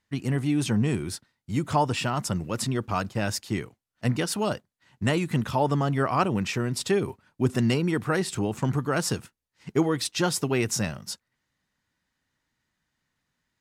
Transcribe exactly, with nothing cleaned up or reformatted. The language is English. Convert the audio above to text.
interviews or news, you call the shots on what's in your podcast queue. And guess what? Now you can call them on your auto insurance too, with the Name Your Price tool from Progressive. It works just the way it sounds.